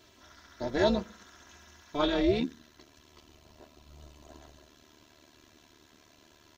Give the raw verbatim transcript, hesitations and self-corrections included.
Tá vendo? Olha aí.